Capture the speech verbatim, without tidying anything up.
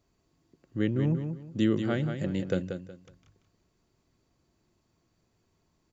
Renu, Dhirubhai and Nathan.